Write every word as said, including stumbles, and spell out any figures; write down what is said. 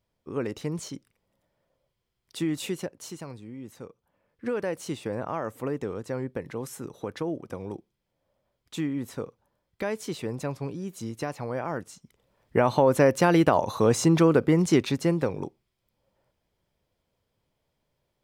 恶劣天气。据气象气象局预测，热带气旋阿尔弗雷德将于本周四或周五登陆。据预测，该气旋将从一级加强为二级，然后在加里岛和新州的边界之间登陆。